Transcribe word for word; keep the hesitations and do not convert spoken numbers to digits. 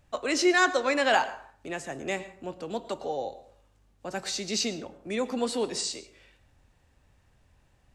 嬉しいなと思いながら、皆さんにね、もっともっとこう私自身の魅力もそうですし、